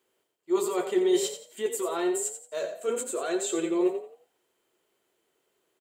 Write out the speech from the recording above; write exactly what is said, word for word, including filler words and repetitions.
Joshua Kimmich vier zu eins, äh, fünf zu eins, Entschuldigung.